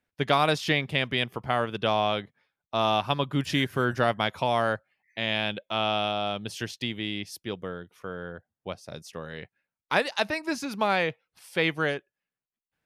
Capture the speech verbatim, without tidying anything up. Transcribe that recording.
the Goddess Jane Campion for Power of the Dog, uh, Hamaguchi for Drive My Car, and uh, Mister Stevie Spielberg for West Side Story. I I think this is my favorite